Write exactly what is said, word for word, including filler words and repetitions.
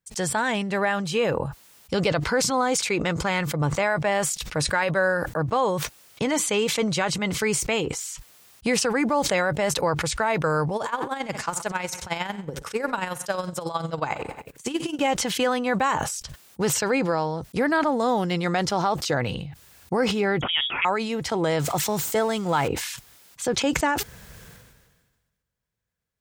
designed around you. You'll get a personalized treatment plan from a therapist, prescriber, or both in a safe and judgment-free space. Your Cerebral therapist or prescriber will outline a customized plan with clear milestones along the way, so you can get to feeling your best. With Cerebral, you're not alone in your mental health journey. We're here to empower you to live a fulfilling life. So take that